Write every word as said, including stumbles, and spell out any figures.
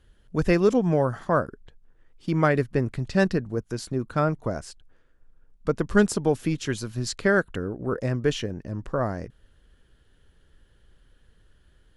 With a little more heart, he might have been contented with this new conquest, but the principal features of his character were ambition and pride.